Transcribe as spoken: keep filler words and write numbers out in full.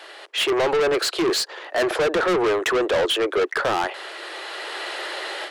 She mumbled an excuse, and fled to her room to indulge in a good cry.